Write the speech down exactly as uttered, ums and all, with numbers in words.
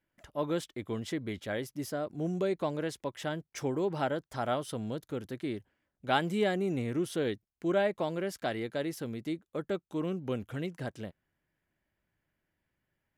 August एकुणशे बेचाळीस दिसा मुंबय काँग्रेस पक्षान छोडो भारत थाराव संमत करतकीर, गांधी आनी नेहरू सयत, पुराय काँग्रेस कार्यकारी समितीक अटक करून बंदखणींत घातले.